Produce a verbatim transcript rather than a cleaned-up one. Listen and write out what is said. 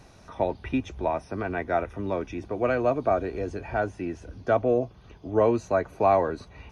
called Peach Blossom, and I got it from Logee's. But what I love about it is it has these double rose-like flowers,